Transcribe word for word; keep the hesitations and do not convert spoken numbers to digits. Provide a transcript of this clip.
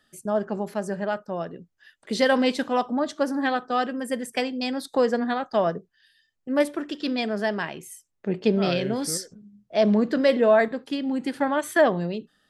na hora que eu vou fazer o relatório. Porque geralmente eu coloco um monte de coisa no relatório, mas eles querem menos coisa no relatório. Mas por que que menos é mais? Porque ah, menos isso... é muito melhor do que muita informação. Eu